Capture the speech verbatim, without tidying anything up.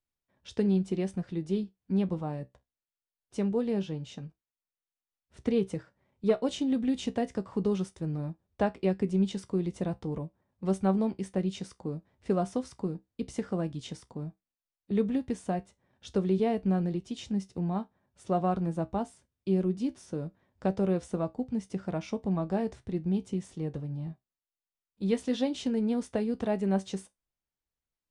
что неинтересных людей не бывает. Тем более женщин. В-третьих, я очень люблю читать как художественную, так и академическую литературу, в основном историческую, философскую и психологическую. Люблю писать, что влияет на аналитичность ума, словарный запас и эрудицию, которые в совокупности хорошо помогают в предмете исследования. Если женщины не устают ради нас часами,